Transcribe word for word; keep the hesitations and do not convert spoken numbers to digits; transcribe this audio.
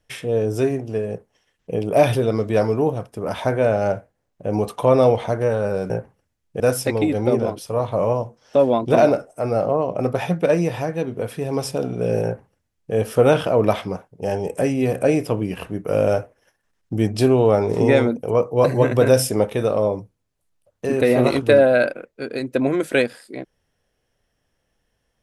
مش زي ال- الأهل لما بيعملوها بتبقى حاجة متقنة وحاجة دسمة اكيد وجميلة طبعا. بصراحة. اه طبعا لا طبعا. أنا أنا اه أنا بحب أي حاجة بيبقى فيها مثلا آه، آه، فراخ أو لحمة، يعني أي أي طبيخ بيبقى بيديله يعني إيه جامد. و- و- وجبة دسمة كده. اه إيه، انت يعني فراخ انت بال انت مهم فراخ يعني.